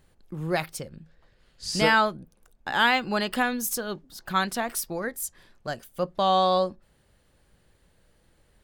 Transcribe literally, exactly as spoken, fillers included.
wrecked him. So, now, I when it comes to contact sports, like football,